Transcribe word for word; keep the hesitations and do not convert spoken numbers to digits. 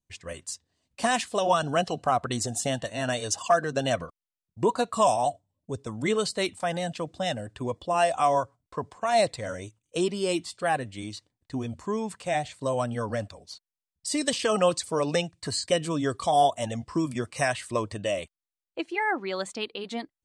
rates. Cash flow on rental properties in Santa Ana is harder than ever. Book a call with the Real Estate Financial Planner to apply our proprietary eighty-eight strategies to improve cash flow on your rentals. See the show notes for a link to schedule your call and improve your cash flow today. If you're a real estate agent,